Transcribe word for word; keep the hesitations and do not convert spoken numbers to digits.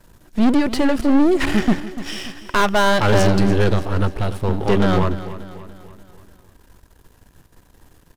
Videotelefonie. Aber alles ähm, integriert auf einer Plattform, all genau. in one.